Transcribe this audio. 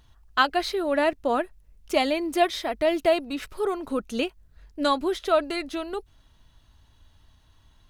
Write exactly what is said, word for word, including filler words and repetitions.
আকাশে ওড়ার পর চ্যালেঞ্জার শাটলটায় বিস্ফোরণ ঘটলে নভশ্চরদের জন্য